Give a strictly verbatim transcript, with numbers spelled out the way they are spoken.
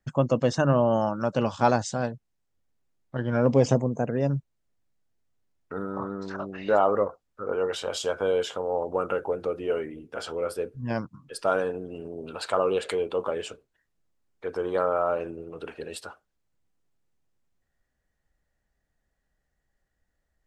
cuánto pesa, no, no te lo jalas, ¿sabes? Porque no lo puedes apuntar bien. Mm, ya, bro. Pero yo qué sé, si haces como buen recuento, tío, y te aseguras de Ya, estar en las calorías que te toca y eso, que te diga el nutricionista.